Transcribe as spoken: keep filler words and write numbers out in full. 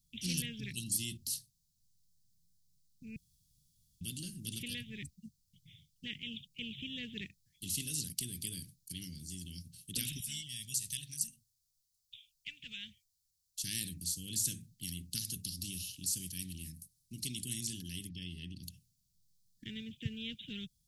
الفيل الازرق. ترانزيت. بدله بدله الفيل الازرق. لا الفيل الازرق. الفيل الازرق كده كده كريم عبد العزيز لوحده. انت عارف في جزء ثالث نازل امتى بقى؟ مش عارف بس هو لسه يعني تحت التحضير، لسه بيتعمل يعني، ممكن يكون هينزل العيد الجاي، عيد الاضحى. انا مستنيه بصراحه.